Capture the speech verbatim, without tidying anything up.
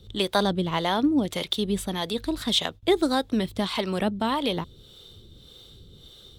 لطلب العلام وتركيب صناديق الخشب. اضغط مفتاح المربع للعلام